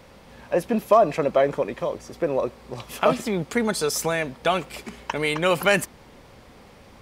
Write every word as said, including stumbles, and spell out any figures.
It's been fun trying to bang Courtney Cox. It's been a lot of, a lot of fun. I was pretty much a slam dunk. I mean, no offense.